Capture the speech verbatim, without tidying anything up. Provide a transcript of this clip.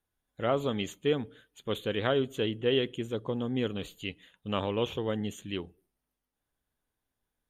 Разом із тим, спостерігаються й деякі закономірності в наголошуванні слів.